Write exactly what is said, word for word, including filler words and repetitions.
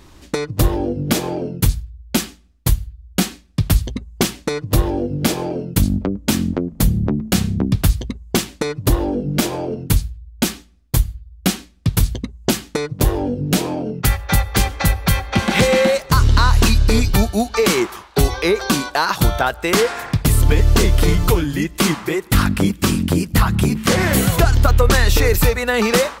होताते इसमें देखी गोली थी बे थाकी तीखी थाकी थे डरता तो मैं शेर से भी नहीं रे